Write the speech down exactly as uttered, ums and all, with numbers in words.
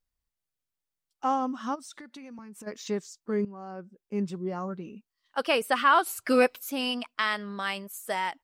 Um, how scripting and mindset shifts bring love into reality. Okay, so how scripting and mindset